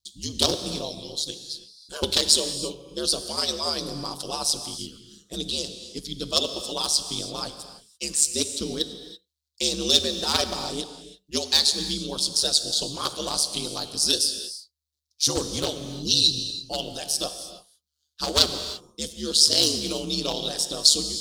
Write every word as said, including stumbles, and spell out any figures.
You don't need all those things. Okay, so the, there's a fine line in my philosophy here. And again, if you develop a philosophy in life and stick to it and live and die by it, you'll actually be more successful. So my philosophy in life is this. Sure, you don't need all of that stuff. However, if you're saying you don't need all of that stuff, so you